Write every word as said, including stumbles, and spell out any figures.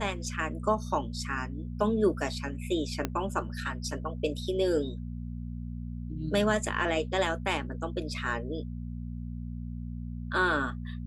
ฟนฉันก็ของฉันต้องอยู่กับฉันสิฉันต้องสำคัญฉันต้องเป็นที่หนึ่งไม่ว่าจะอะไรก็แล้วแต่มันต้องเป็นฉันอ่า